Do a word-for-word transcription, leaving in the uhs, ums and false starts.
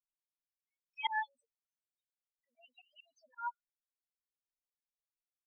And they gave to us